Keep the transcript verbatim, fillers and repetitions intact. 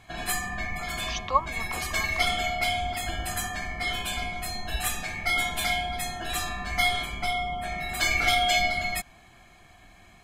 Что мне посмотреть?